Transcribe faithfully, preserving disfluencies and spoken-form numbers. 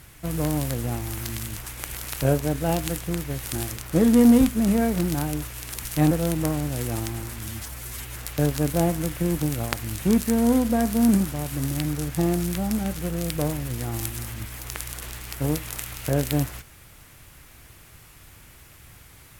All around. There's a blackbird to this night. Will you meet me here tonight? And it'll all around. There's a blackbird to the robin. Keep your old baboon bobbing and your hands on that little ball of yarn. Oh, there's a